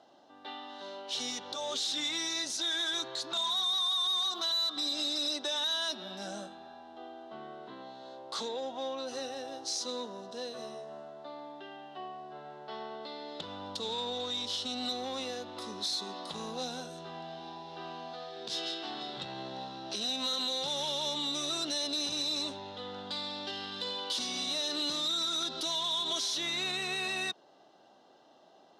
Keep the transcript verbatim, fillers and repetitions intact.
ひとしずくの涙がこぼれそうで遠い日の約束は今も胸に消えぬともし